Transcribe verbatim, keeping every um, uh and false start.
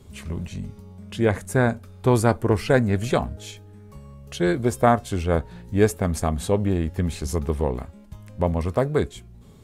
ludzi. Czy ja chcę to zaproszenie wziąć? Czy wystarczy, że jestem sam sobie i tym się zadowolę? Bo może tak być.